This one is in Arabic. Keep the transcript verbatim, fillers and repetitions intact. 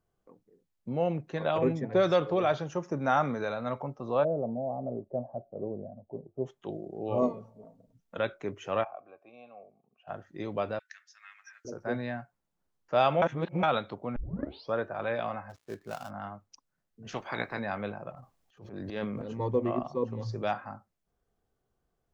ممكن، او اوريجينال تقدر تقول ستوري. عشان شفت ابن عمي ده، لان انا كنت صغير لما هو عمل الكام حادثه دول يعني، كنت شفته وهو اه ركب شرايح ابلاتين ومش عارف ايه، وبعدها بكام سنه عمل حادثه ثانيه. فممكن فعلا تكون اثرت عليا، وانا حسيت لا انا اشوف حاجه تانية اعملها بقى، اشوف الجيم، اشوف الموضوع بيجيب قراءة، اشوف صدمة. سباحه.